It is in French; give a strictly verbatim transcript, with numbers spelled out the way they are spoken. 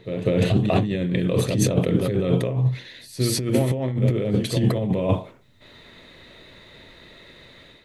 l'alien et l'autre qui s'appelle Predator se font un, peu, un petit combat.